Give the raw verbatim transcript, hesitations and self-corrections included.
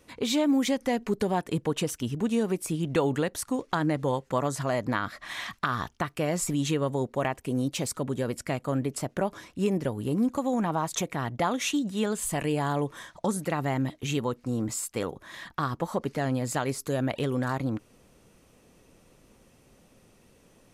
že můžete putovat i po Českých Budějovicích, Doudlebsku a nebo po rozhlédnách. A také s výživovou poradkyní Českobudějovické kondice pro Jindrou Jeníkovou na vás čeká další díl seriálu o zdravém životním stylu. A pochopitelně zalistujeme i lunárním